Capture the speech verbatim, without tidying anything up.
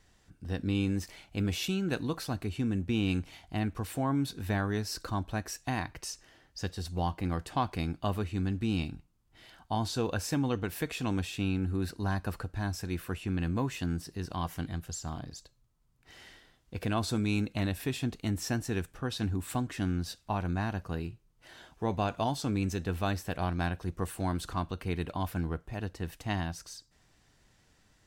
That means a machine that looks like a human being and performs various complex acts, such as walking or talking, of a human being. Also, a similar but fictional machine whose lack of capacity for human emotions is often emphasized. It can also mean an efficient, insensitive person who functions automatically. Robot also means a device that automatically performs complicated, often repetitive tasks.